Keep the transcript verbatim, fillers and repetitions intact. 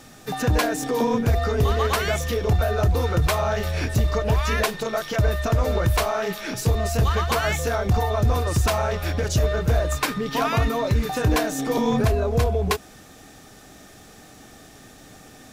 Tedesco, becco in nega, schiedo bella dove vai? Ti connetti lento, la chiavetta non wifi. Sono sempre qua e se ancora non lo sai, piacere Vez, mi chiamano il tedesco. Bella uomo